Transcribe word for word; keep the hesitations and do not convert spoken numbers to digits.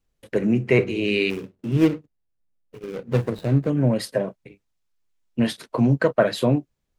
permite eh, ir eh, reforzando nuestra, eh, nuestro, como un caparazón